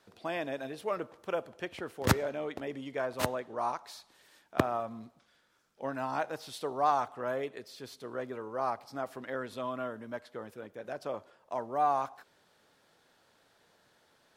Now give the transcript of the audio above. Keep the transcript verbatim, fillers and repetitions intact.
the planet. I just wanted to put up a picture for you. I know maybe you guys all like rocks um, or not. That's just a rock, right? It's just a regular rock. It's not from Arizona or New Mexico or anything like that. That's a, a rock.